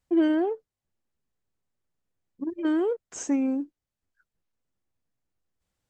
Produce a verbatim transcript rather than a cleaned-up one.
Uhum, uhum, sim.